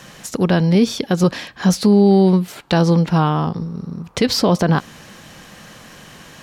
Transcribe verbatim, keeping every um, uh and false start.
oder nicht? Also hast du da so ein paar Tipps so aus deiner